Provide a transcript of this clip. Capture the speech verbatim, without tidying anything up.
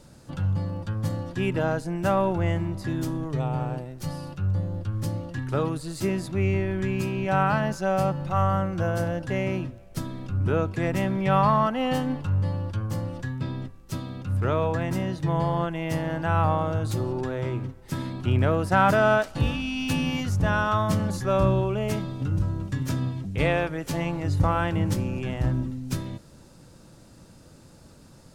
He doesn't know when to rise. He closes his weary eyes upon the day. Look at him yawning, throwing his morning hours away. He knows how to ease down slowly. Everything is fine in the end.